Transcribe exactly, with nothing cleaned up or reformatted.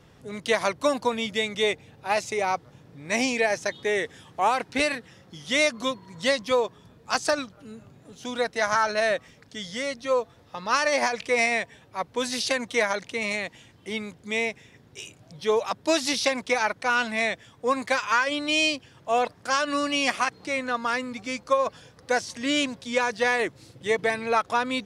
उनके हलकों को नहीं देंगे, ऐसे आप नहीं रह सकते। और फिर ये ये जो असल सूरत हाल है कि ये जो हमारे हलके हैं, अपोजिशन के हलके हैं, इनमें जो अपोजिशन के अरकान हैं उनका आईनी और कानूनी हक के नुमाइंदगी को तस्लीम किया जाए। ये बैनुल अक़वामी